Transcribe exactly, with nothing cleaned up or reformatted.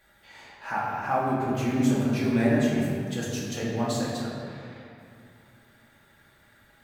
how, how we produce and consume energy, just to take one sector.